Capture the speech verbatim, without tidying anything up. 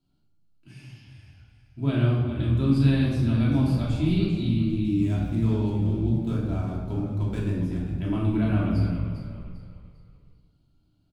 Bueno, entonces nos vemos allí y ha sido un gusto esta com- competencia. Te mando un gran abrazo.